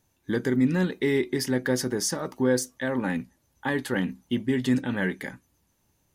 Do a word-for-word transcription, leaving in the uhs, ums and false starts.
La Terminal E es la casa de Southwest Airlines, AirTran y Virgin America.